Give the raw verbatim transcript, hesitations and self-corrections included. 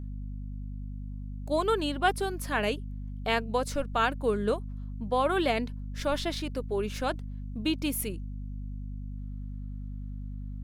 কোনও নির্বাচন ছাড়াই এক বছর পার করল বড়োল্যাণ্ড স্বশাসিত পরিষদ বিটিসি